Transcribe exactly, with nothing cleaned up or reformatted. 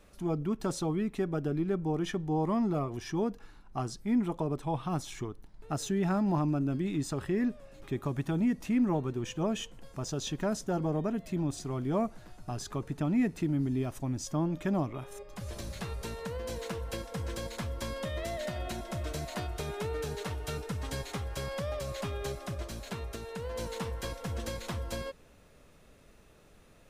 و دو تساوی که به دلیل بارش باران لغو شد از این رقابت ها حذف شد. از سوی هم محمد نبی عیساخیل که کاپیتانی تیم را به دوش داشت پس از شکست در برابر تیم استرالیا از کاپیتانی تیم ملی افغانستان کنار رفت.